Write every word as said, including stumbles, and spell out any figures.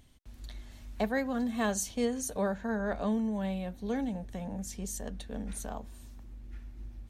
Everyone has his or her own way of learning things, he said to himself.